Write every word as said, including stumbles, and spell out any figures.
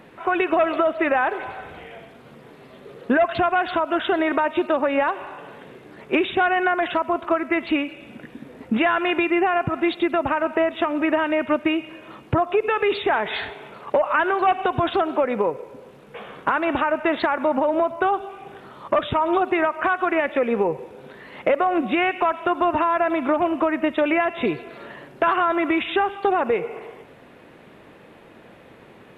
কলি ঘোষ দস্তিদার লোকসভার সদস্য নির্বাচিত হইয়া ঈশ্বরের নামে শপথ করিতেছি যে আমি বিধি দ্বারা প্রতিষ্ঠিত ভারতের সংবিধানের প্রতি প্রকৃত বিশ্বাস ও আনুগত্য পোষণ করিব। আমি ভারতের সার্বভৌমত্ব ও সংহতি রক্ষা করিয়া চলিব এবং যে কর্তব্যভার আমি গ্রহণ করিতে চলিয়াছি তাহা আমি বিশ্বস্তভাবে